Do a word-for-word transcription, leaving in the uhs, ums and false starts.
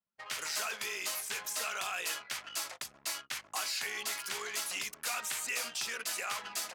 Ржавеет цепь сарая, ошейник твой летит ко всем чертям.